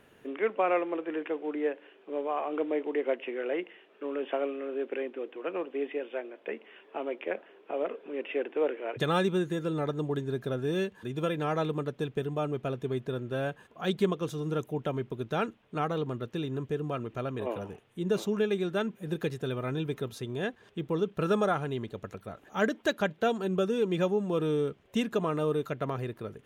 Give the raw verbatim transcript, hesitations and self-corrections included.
கீழ் பாராளுமன்றத்தில் இருக்கக்கூடிய அங்கம் வகிக்கக்கூடிய கட்சிகளை சகல பிரதிநிதித்துவத்துடன் ஒரு தேசிய அரசாங்கத்தை அமைக்க அவர் முயற்சி எடுத்து வருகிறார். ஜனாதிபதி தேர்தல் நடந்து முடிந்திருக்கிறது. இதுவரை நாடாளுமன்றத்தில் பெரும்பான்மை பலத்தை வைத்திருந்த ஐக்கிய மக்கள் சுதந்திர கூட்டமைப்புக்கு தான் நாடாளுமன்றத்தில் இன்னும் பெரும்பான்மை பலம் இருக்கிறது. இந்த சூழ்நிலையில் தான் எதிர்க்கட்சித் தலைவர் ரணில் விக்ரமசிங்கே இப்பொழுது பிரதமராக நியமிக்கப்பட்டிருக்கிறார். அடுத்த கட்டம் என்பது மிகவும் ஒரு தீர்க்கமான ஒரு கட்டமாக இருக்கிறது.